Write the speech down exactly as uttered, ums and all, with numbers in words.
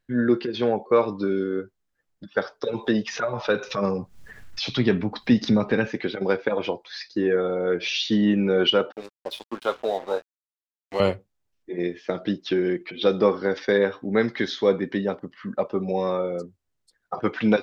eu l'occasion encore de, de faire tant de pays que ça, en fait. Enfin, surtout, il y a beaucoup de pays qui m'intéressent et que j'aimerais faire, genre tout ce qui est euh, Chine, Japon, enfin, surtout le Japon en vrai. Ouais. Et c'est un pays que, que j'adorerais faire, ou même que ce soit des pays un peu plus, un peu moins, euh, un peu plus naturels,